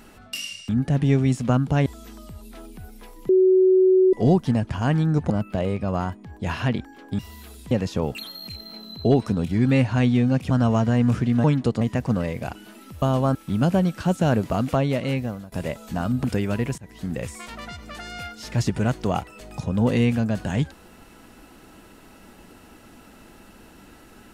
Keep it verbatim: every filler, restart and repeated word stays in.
インタビュー・ウィズ・ヴァンパイア。大きなターニングポイントとなった映画はやはりインタビューでしょう。多くの有名俳優が巨大な話題も振りまポイントとなったこの映画。ナンバーワン、未だに数あるヴァンパイア映画の中でナンバーワンと言われる作品です。しかしブラッドはこの映画が大